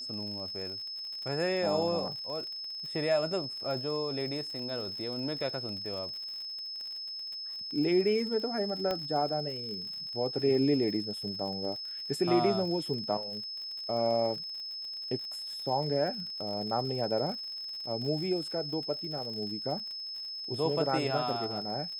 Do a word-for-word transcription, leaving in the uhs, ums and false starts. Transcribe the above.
सुनूंगा फिर। वैसे हाँ और हाँ। और श्रेया मतलब जो लेडी सिंगर होती है उनमें क्या क्या सुनते हो आप? लेडीज में तो भाई मतलब ज्यादा नहीं, बहुत रेयरली लेडीज में सुनता हूँ। जैसे लेडीज में हाँ वो सुनता हूँ, अ, एक सॉन्ग है, अ, नाम नहीं याद आ रहा, मूवी है उसका दो पति नाम है मूवी का, दो उसमें एक पति, रांझना करके हाँ गाना है।